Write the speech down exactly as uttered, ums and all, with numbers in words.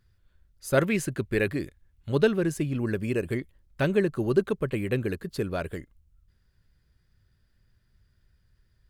சர்வீஸுக்குப் பிறகு, முதல் வரிசையில் உள்ள வீரர்கள் தங்களுக்கு ஒதுக்கப்பட்ட இடங்களுக்குச் செல்வார்கள்.